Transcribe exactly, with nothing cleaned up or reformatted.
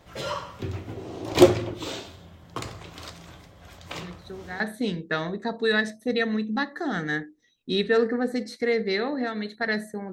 Julgar assim, então, Itapuã eu acho que seria muito bacana. E pelo que você descreveu, realmente parece ser um